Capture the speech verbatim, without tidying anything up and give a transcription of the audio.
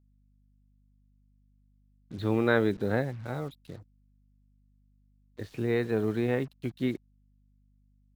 झूमना भी तो है, हाँ और क्या। इसलिए जरूरी है क्योंकि